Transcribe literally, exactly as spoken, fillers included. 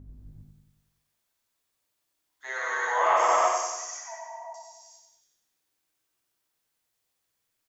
Первый класс.